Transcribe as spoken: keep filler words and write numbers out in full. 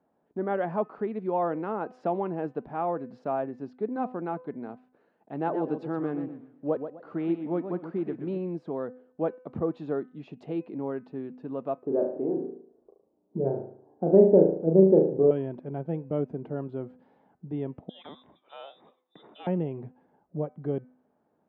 No matter how creative you are or not, someone has the power to decide, is this good enough or not good enough? And that, and that will, will determine, determine what, what, create, what, what, what creative means or what approaches are you should take in order to, to live up to that standard. Yeah, I think that's I think that's brilliant, and I think both in terms of the importance of defining what good